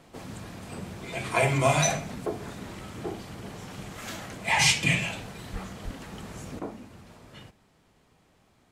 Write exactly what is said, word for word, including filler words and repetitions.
Einmal erstelle.